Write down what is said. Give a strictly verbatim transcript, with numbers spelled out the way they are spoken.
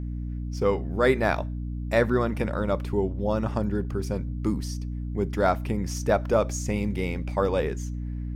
So right now, everyone can earn up to a one hundred percent boost with DraftKings stepped up same game parlays.